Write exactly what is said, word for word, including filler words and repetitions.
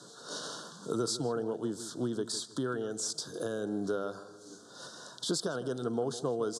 this morning, what we've we've experienced, and uh, just kind of getting emotional as